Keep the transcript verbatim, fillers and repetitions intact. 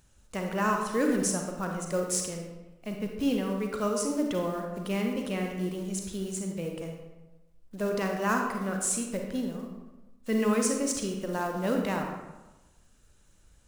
Danglars threw himself upon his goatskin, and Peppino, reclosing the door, again began eating his peas and bacon. Though Danglars could not see Peppino, the noise of his teeth allowed no doubt